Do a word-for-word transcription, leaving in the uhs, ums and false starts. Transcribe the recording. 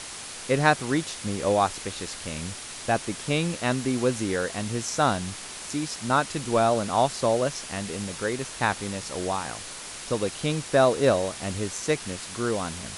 It hath reached me, O auspicious king, that the king and the wazir and his son ceased not to dwell in all solace and in the greatest happiness a while, till the king fell ill, and his sickness grew on him.